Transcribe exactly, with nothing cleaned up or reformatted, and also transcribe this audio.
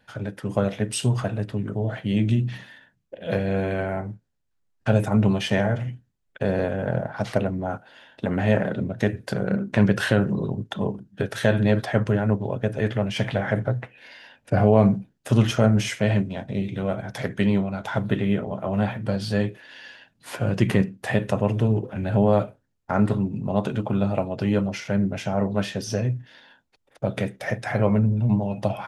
خلته يغير لبسه، خلته يروح يجي. آه، خلت عنده مشاعر. آه، حتى لما لما هي لما كانت كان بيتخيل بيتخيل ان هي بتحبه يعني، وجت قالت له انا شكلي هحبك. فهو فضل شويه مش فاهم يعني ايه اللي هو هتحبني وانا هتحب ليه، او, أو انا هحبها ازاي. فدي كانت حته برضو ان هو عنده المناطق دي كلها رماديه، مش فاهم مشاعره ماشيه ازاي. فكانت حته حلوه منهم ان هم وضحوا